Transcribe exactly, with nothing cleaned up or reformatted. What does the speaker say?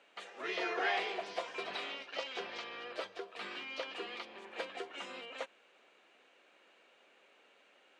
Rearrange.